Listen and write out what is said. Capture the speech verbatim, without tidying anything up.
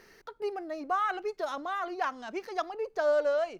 ก็นี่มันในบ้านแล้วพี่เจออาม่าหรือยังอ่ะพี่ก็ยังไม่ได้เจอเลย